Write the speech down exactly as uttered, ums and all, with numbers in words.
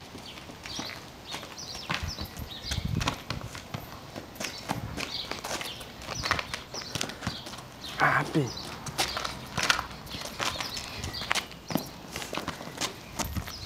Api.